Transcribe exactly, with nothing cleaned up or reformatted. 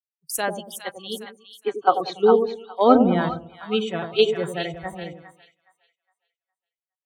سازی کی تکنیک، اس کا اسلوب اور معیار ہمیشہ ایک جیسا رہتا ہے۔